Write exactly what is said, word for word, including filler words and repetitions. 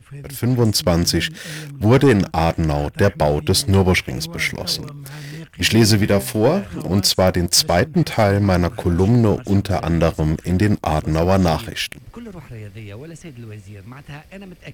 neunzehnhundertfünfundzwanzig wurde in Adenau der Bau des Nürburgrings beschlossen. Ich lese wieder vor, und zwar den zweiten Teil meiner Kolumne unter anderem in den Adenauer Nachrichten.